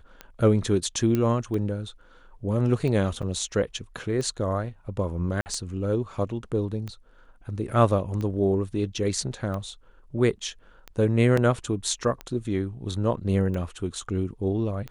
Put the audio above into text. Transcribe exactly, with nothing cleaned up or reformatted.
owing to its two large windows, one looking out on a stretch of clear sky above a mass of low huddled buildings, and the other on the wall of the adjacent house, which, though near enough to obstruct the view, was not near enough to exclude all light.